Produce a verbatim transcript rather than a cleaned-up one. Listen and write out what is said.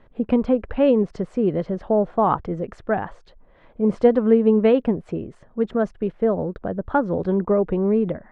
He can take pains to see that his whole thought is expressed, instead of leaving vacancies which must be filled by the puzzled and groping reader.